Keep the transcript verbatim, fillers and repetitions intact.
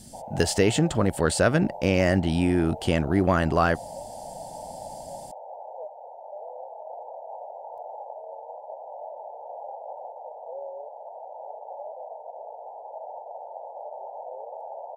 the station twenty-four seven, and you can rewind live.